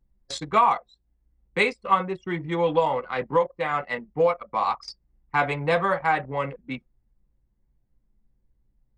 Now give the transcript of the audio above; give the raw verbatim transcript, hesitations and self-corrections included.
cigars. Based on this review alone, I broke down and bought a box, having never had one before.